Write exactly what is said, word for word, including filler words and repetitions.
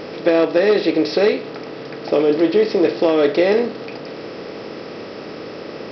valve there, as you can see. So I'm reducing the flow again.